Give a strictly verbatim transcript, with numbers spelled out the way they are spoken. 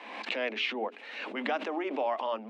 kind of short. We've got the rebar on